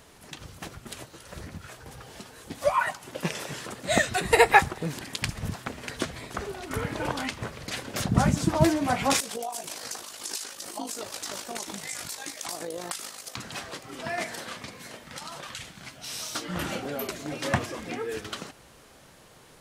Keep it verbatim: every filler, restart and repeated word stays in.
Why is this rolling in my house in Hawaii? Also, the Philippines. Oh, yeah.